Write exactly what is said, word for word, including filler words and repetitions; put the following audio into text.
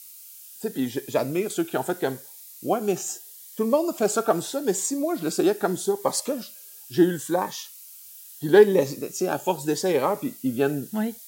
Tu sais, puis j'admire ceux qui ont fait comme, ouais, mais tout le monde fait ça comme ça, mais si moi, je l'essayais comme ça, parce que j'ai eu le flash, puis là, tu sais, à force d'essai-erreur, puis ils viennent oui.